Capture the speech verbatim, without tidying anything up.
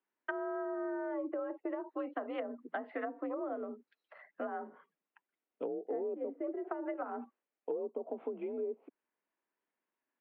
Ah, então acho que eu já fui, sabia? Acho que eu já fui um ano lá. Ou, ou eu tô... sempre fazem lá. Ou eu tô confundindo esse